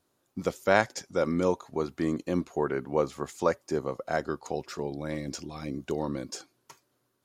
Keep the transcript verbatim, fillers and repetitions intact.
The fact that milk was being imported was reflective of agricultural land lying dormant.